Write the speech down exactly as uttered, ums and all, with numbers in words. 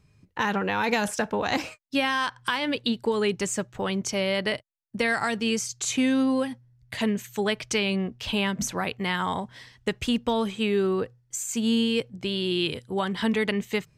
I don't know. I got to step away. Yeah, I am equally disappointed. There are these two conflicting camps right now. The people who see the one hundred fifty